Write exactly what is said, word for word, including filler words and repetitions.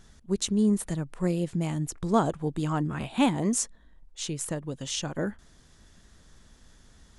"Which means that a brave man's blood will be on my hands," she said with a shudder.